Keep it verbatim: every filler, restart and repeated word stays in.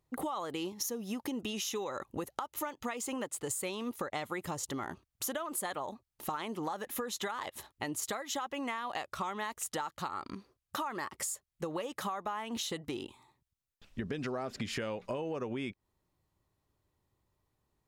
Quality, so you can be sure with upfront pricing that's the same for every customer. So don't settle. Find love at first drive and start shopping now at CarMax dot com. CarMax, the way car buying should be. Your Ben Joravsky Show. Oh, what a week.